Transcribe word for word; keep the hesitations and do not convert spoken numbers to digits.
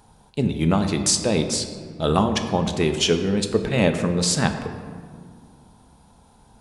In the United States, a large quantity of sugar is prepared from the sap.